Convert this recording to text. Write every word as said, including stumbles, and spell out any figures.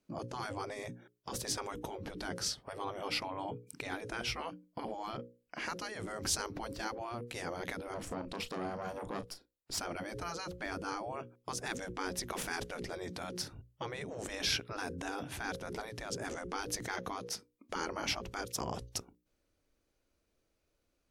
a tajvani, azt hiszem, hogy Computex, vagy valami hasonló kiállításra, ahol hát a jövőnk szempontjából kiemelkedően fontos találmányokat szemrevételezett, például az evőpálcika fertőtlenítőt, ami ú vés leddel fertőtleníti az evőpálcikákat pár másodperc alatt.